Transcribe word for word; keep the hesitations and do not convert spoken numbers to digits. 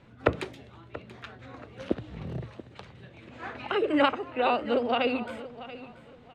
I knocked out the light.